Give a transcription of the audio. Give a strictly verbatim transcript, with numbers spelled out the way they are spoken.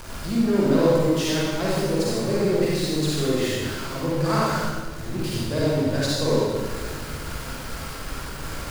Do you know Melbourne Champ? I think that's a regular piece of inspiration. Oh God, we can bet on the best boat.